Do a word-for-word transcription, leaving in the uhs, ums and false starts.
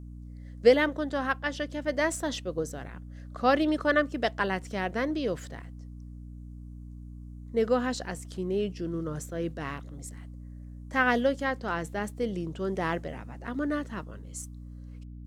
ولم کن تا حقش را کف دستش بگذارم. کاری میکنم که به غلط کردن بیفتد. نگاهش از کینه جنون آسای برق میزد. تقلا کرد تا از دست لینتون در برود، اما نتوانست.